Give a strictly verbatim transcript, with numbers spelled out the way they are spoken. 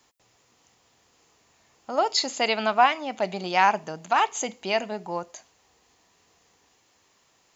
лучшие соревнования по бильярду двадцать первый год